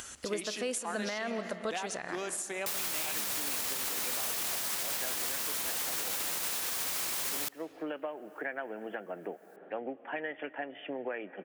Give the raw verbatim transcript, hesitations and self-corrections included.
It was the face of the man with the butcher's axe. Good family man. 드미트로 쿨레바 우크라이나 외무장관도 영국 파이낸셜 타임스 신문과의 인터뷰